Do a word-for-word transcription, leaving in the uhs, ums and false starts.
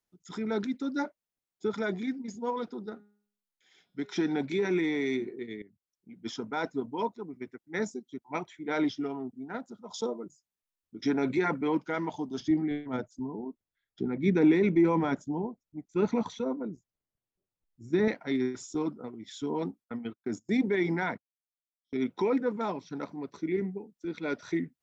צריכים להגיד תודה. צריך להגיד מזמור לתודה. וכשנגיע ל... בשבת בבוקר, בבית הכנסת, כשנאמר תפילה לשלום המדינה, צריך לחשוב על זה. וכשנגיע בעוד כמה חודשים ליום העצמאות, כשנגיד הלל ביום העצמאות, נצטרך לחשוב על זה. זה היסוד הראשון, המרכזי בעיניי, שכל דבר שאנחנו מתחילים בו, צריך להתחיל